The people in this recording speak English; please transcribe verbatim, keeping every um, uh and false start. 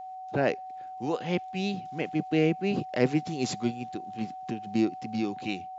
right? Work happy, make people happy, everything is going to be to be to be okay.